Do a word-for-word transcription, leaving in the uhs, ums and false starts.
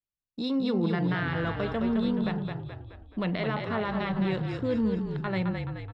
ยิ่งอยู่นานๆเราก็ต้องยิ่งแบบเหมือนได้รับพลังงานเยอะขึ้นอะไร